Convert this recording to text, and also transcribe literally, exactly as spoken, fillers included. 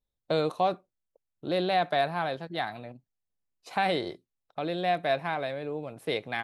เออเขาเล่นแร่แปรธาตุอะไรสักอย่างหนึ่งใช่เขาเล่นแร่แปรธาตุอะไรไม่รู้เหมือนเสกน้